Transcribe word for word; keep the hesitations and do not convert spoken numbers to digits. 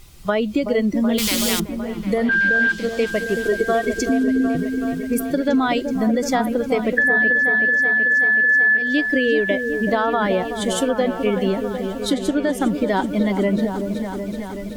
വൈദ്യഗ്രന്ഥങ്ങളിലെല്ലാം ദന്തശാസ്ത്രത്തെപ്പറ്റി പ്രതിപാദിച്ചിട്ടുണ്ട്. വിസ്തൃതമായി ദന്തശാസ്ത്രത്തെപ്പറ്റി ശല്യക്രിയയുടെ പിതാവായ ശുശ്രുതൻ എഴുതിയ ശുശ്രുത സംഹിത എന്ന ഗ്രന്ഥം